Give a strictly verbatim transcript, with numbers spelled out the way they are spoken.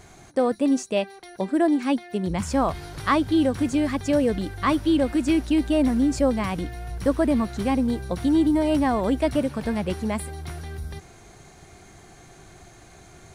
トを手にしてお風呂に入ってみましょう。 アイピーろくじゅうはち および アイピーろくじゅうきゅうケー の認証があり、どこでも気軽にお気に入りの映画を追いかけることができます。